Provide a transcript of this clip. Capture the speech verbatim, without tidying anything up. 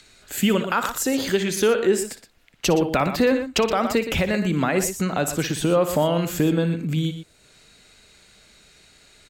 vierundachtzig, Regisseur ist Joe Dante. Joe Dante kennen die meisten als Regisseur von Filmen wie